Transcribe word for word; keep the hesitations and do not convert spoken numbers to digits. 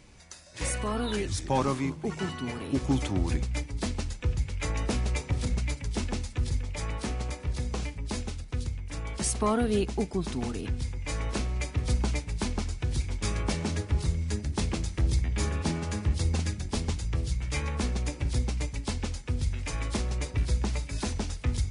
Sporovi, Sporovi u kulturi. U kulturi. Sporovi u kulturi.